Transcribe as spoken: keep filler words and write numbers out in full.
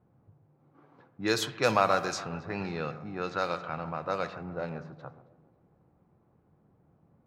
예수께 말하되 선생이여, 이 여자가 가늠하다가 현장에서 잡